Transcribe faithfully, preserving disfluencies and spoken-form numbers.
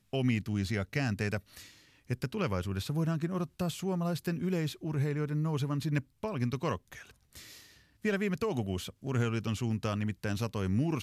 omituisia käänteitä, että tulevaisuudessa voidaankin odottaa suomalaisten yleisurheilijoiden nousevan sinne palkintokorokkeelle. Vielä viime toukokuussa Urheiluliiton suuntaan nimittäin satoi murskaava